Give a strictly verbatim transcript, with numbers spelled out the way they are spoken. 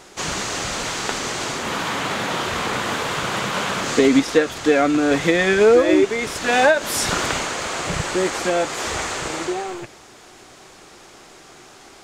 Baby steps down the hill. Baby steps. Big steps.